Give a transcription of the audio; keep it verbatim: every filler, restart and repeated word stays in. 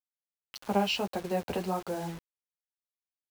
Хорошо, тогда я предлагаю.